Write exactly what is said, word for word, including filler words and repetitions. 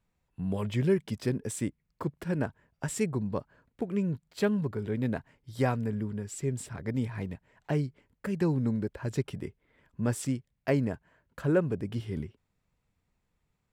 Modular kitchen ꯑꯁꯤ ꯀꯨꯞꯊꯅ ꯑꯁꯤꯒꯨꯝꯕ ꯄꯨꯛꯅꯤꯡ ꯆꯪꯕꯒ ꯂꯣꯏꯅꯅ ꯌꯥꯝꯅ ꯂꯨꯅ ꯁꯦꯝ-ꯁꯥꯒꯅꯤ ꯍꯥꯏꯅ ꯑꯩ ꯀꯩꯗꯧꯅꯨꯡꯗ ꯊꯥꯖꯈꯤꯗꯦ; ꯃꯁꯤ ꯑꯩꯅ ꯈꯜꯂꯝꯕꯗꯒꯤ ꯍꯦꯜꯂꯤ!